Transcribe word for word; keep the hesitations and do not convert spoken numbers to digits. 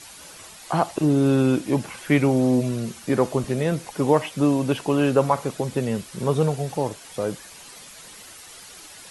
Ah, eh, eu prefiro hum, ir ao Continente porque eu gosto do- das coisas da marca Continente, mas eu não concordo, sabes?